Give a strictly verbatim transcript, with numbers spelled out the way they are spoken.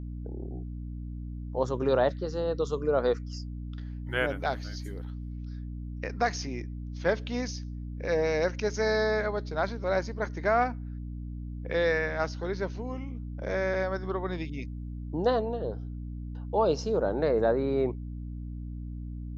όσο γλύωρα έρχεσαι, τόσο γλύωρα φεύγεις. Ναι, ναι, εντάξει, ναι, σίγουρα. Ε, εντάξει, φεύγεις, ε, έρχεσαι, όπως και να είσαι, τώρα εσύ πρακτικά ε, ασχολείσαι full ε, με την προπονητική. Ναι, ναι. Όχι, σίγουρα, ναι, δηλαδή